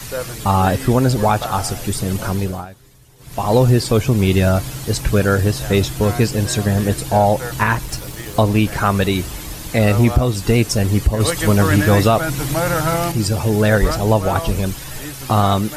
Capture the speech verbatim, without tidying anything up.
Uh, if you want to watch Asif Dusaim Comedy Live, follow his social media, his Twitter, his Facebook, his Instagram. It's all at Ali Comedy. And he posts dates and he posts whenever he goes up. He's hilarious. I love watching him. Um,